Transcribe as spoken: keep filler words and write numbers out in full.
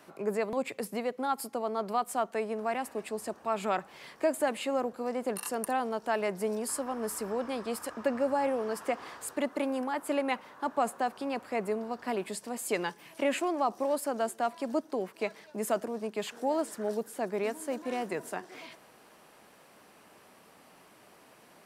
где в ночь с девятнадцатого на двадцатое января случился пожар. Как сообщила руководитель центра Наталья Денисова, на сегодня есть договоренности с предпринимателями о поставке необходимого количества сена. Решен вопрос о доставке бытовки, где сотрудники школы смогут согреться и переодеться.